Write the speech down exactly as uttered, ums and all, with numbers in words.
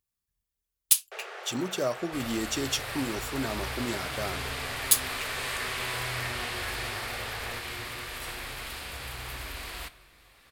Kimu kyakubiri eky'ekikumi ofuna amakumi ataano.